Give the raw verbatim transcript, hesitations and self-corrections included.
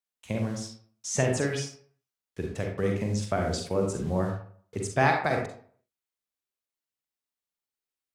cameras, sensors to detect break-ins, fires, floods, and more. It's backed by